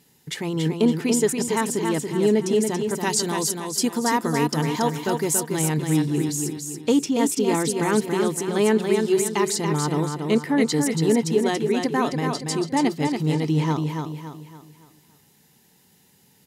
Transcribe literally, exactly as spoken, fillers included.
Training, Training increases, increases capacity, capacity of communities and professionals, professionals to collaborate on health-focused land reuse. A T S D R's Brownfields Land Reuse Action Model encourages community-led redevelopment to benefit community health.